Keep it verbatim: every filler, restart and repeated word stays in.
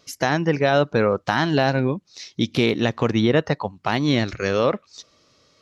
es tan delgado pero tan largo y que la cordillera te acompañe alrededor,